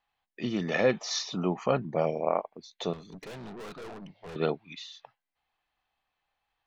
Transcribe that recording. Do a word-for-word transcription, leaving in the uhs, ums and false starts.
Yelha-d s tlufa n berra, d teẓga n warraw n warraw-is.